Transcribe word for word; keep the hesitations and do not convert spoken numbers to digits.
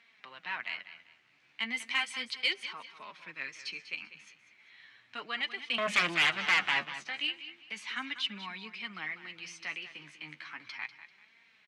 about it. And this passage is helpful for those two things. But one of the things I love about Bible study is how much more you can learn when you study things in context.